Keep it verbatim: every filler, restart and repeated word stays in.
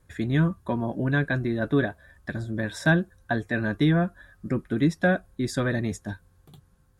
definió como una candidatura transversal, alternativa, rupturista y soberanista.